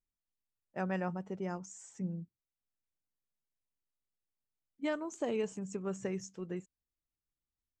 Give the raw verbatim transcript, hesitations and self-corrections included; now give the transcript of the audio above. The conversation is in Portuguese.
É o melhor material, sim. E eu não sei, assim, se você estuda